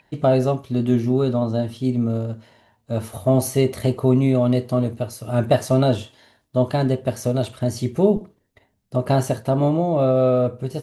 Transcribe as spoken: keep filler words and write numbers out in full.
Par exemple, de jouer dans un film euh, euh, français très connu en étant le perso- un personnage, donc un des personnages principaux. Donc à un certain moment, euh, peut-être